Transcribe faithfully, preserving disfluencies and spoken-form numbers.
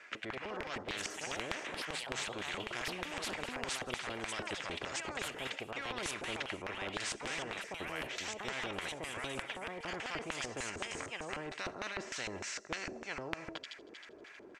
Pe vorba despre un studiu care nu poate să faci pentru animate pe Unii pentru vorba despre mai știți, care face sens, are sens, că, you know,